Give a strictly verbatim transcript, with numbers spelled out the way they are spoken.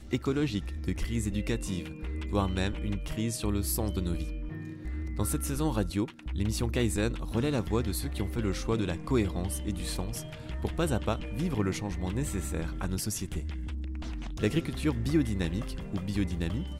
écologique, de crise éducative, voire même une crise sur le sens de nos vies. Dans cette saison radio, l'émission Kaizen relaie la voix de ceux qui ont fait le choix de la cohérence et du sens pour pas à pas vivre le changement nécessaire à nos sociétés. L'agriculture biodynamique, ou biodynamie,